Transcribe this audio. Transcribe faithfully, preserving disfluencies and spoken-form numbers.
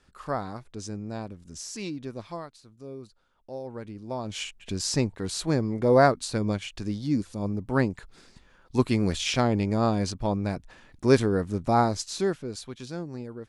craft as in that of the sea, do the hearts of those already launched to sink or swim go out so much to the youth on the brink, looking with shining eyes upon that glitter of the vast surface which is only a